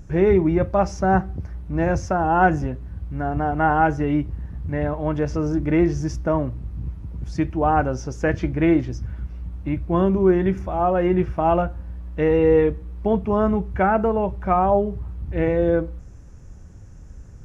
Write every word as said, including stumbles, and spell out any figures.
veio ia passar nessa Ásia, na, na, na Ásia aí, né, onde essas igrejas estão situadas, essas sete igrejas. E quando ele fala, ele fala é, pontuando cada local é,